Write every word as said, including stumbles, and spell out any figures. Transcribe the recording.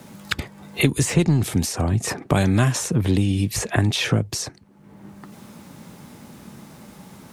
It was hidden from sight by a mass of leaves and shrubs.